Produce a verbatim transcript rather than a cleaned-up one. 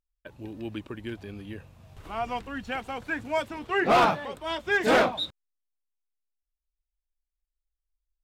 We'll, we'll be pretty good at the end of the year. Lines on three, chaps on six. One, two, three. Five, five, six.